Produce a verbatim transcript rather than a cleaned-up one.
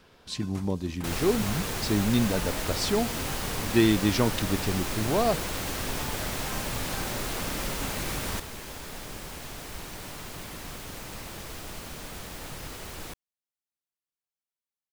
Si le mouvement des Gilets jaunes, c'est une ligne d'adaptation des, des gens qui détiennent le pouvoir.